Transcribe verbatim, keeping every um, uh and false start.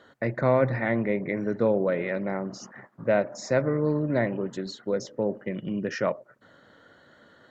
A card hanging in the doorway announced that several languages were spoken in the shop.